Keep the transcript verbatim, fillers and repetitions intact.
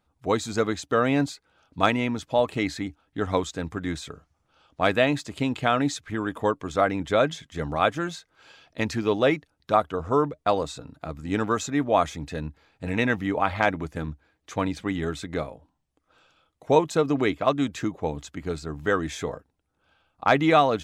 Voices of Experience. My name is Paul Casey, your host and producer. My thanks to King County Superior Court Presiding Judge Jim Rogers and to the late Doctor Herb Ellison of the University of Washington in an interview I had with him twenty-three years ago. Quotes of the week. I'll do two quotes because they're very short. Ideology